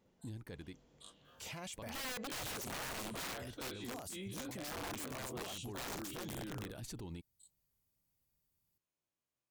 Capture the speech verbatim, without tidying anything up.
ഞാൻ കരുതി. നിരാശ തോന്നി.